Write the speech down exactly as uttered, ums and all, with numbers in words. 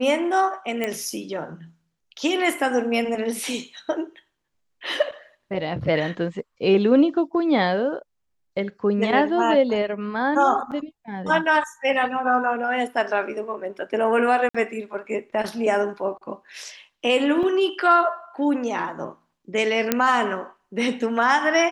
Durmiendo en el sillón. ¿Quién está durmiendo en el sillón? Espera, espera, entonces, el único cuñado, el Del cuñado hermano. del hermano No, de mi no, madre. no, espera, no, no, no, no voy a estar rápido un momento. Te lo vuelvo a repetir porque te has liado un poco. El único cuñado del hermano de tu madre